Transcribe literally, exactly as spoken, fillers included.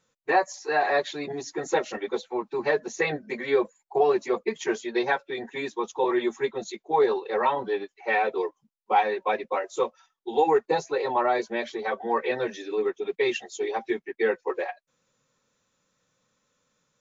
That's uh, actually a misconception, because for to have the same degree of quality of pictures, you, they have to increase what's called radio frequency coil around the head or body, body part. So lower Tesla M R Is may actually have more energy delivered to the patient. So you have to be prepared for that.